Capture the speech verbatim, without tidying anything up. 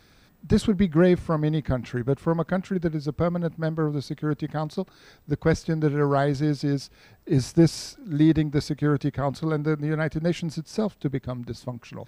This would be grave from any country, but from a country that is a permanent member of the Security Council, the question that arises is, is this leading the Security Council and the, the United Nations itself to become dysfunctional?